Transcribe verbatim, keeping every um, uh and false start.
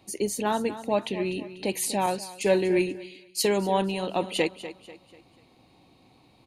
Islamic pottery, textiles, jewelry, ceremonial objects.